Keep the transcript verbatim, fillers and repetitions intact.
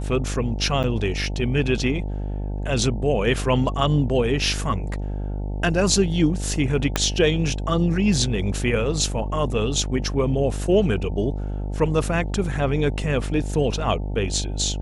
suffered from childish timidity, as a boy from unboyish funk, and as a youth he had exchanged unreasoning fears for others which were more formidable from the fact of having a carefully thought-out basis.